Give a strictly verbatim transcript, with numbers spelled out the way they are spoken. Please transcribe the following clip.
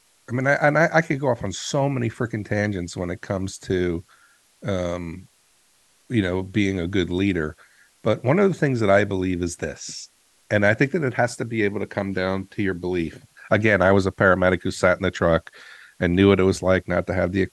I mean, I, and I, I could go off on so many freaking tangents when it comes to, um, you know, being a good leader. But one of the things that I believe is this, and I think that it has to be able to come down to your belief. Again, I was a paramedic who sat in the truck and knew what it was like not to have the